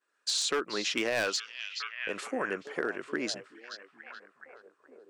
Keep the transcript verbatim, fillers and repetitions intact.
Certainly she has, and for an imperative reason.